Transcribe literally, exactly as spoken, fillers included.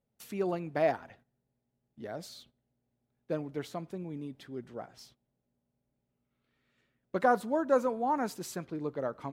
feeling bad? Yes. Then there's something we need to address. But God's Word doesn't want us to simply look at our comfort